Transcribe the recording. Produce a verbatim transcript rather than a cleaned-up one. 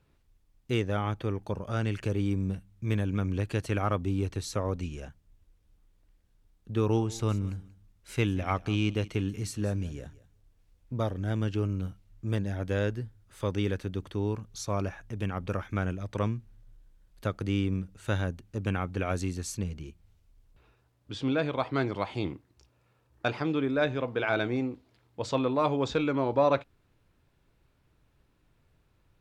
إذاعة القرآن الكريم من المملكة العربية السعودية. دروس في العقيدة الإسلامية. برنامج من إعداد فضيلة الدكتور صالح بن عبد الرحمن الأطرم. تقديم فهد بن عبد العزيز السنيدي. بسم الله الرحمن الرحيم. الحمد لله رب العالمين، وصلى الله وسلم وبارك